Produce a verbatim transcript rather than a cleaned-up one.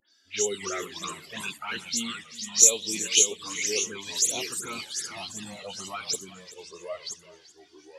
enjoyed what I was doing. And then I T, sales leadership, Europe, Middle East, and Africa, and then over the last couple of years, over the last couple of years.